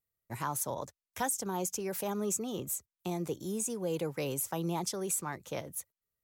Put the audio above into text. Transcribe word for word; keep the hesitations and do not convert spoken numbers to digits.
your household, customized to your family's needs, and the easy way to raise financially smart kids.